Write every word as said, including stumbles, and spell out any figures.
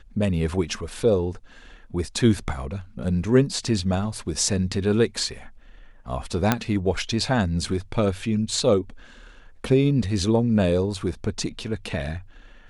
many of which were filled with tooth powder, and rinsed his mouth with scented elixir. After that he washed his hands with perfumed soap, cleaned his long nails with particular care,